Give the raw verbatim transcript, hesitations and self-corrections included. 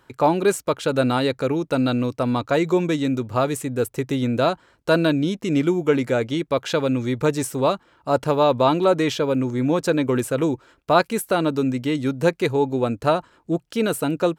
ಕಾಂಗ್ರೆಸ್ ಪಕ್ಷದ ನಾಯಕರು ತನ್ನನ್ನು ತಮ್ಮ ಕೈಗೊಂಬೆಯೆಂದು ಭಾವಿಸಿದ್ದ ಸ್ಥಿತಿಯಿಂದ ತನ್ನ ನೀತಿ ನಿಲುವುಗಳಿಗಾಗಿ ಪಕ್ಷವನ್ನು ವಿಭಜಿಸುವ ಅಥವಾ ಬಾಂಗ್ಲಾದೇಶವನ್ನು ವಿಮೋಚನೆಗೊಳಿಸಲು ಪಾಕಿಸ್ತಾನದೊಂದಿಗೆ ಯುದ್ಧಕ್ಕೆ ಹೋಗುವಂಥ ಉಕ್ಕಿನ ಸಂಕಲ್ಪವನ್ನು